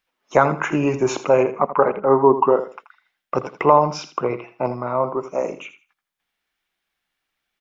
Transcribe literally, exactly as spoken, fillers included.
Young trees display upright oval growth, but the plants spread and mound with age.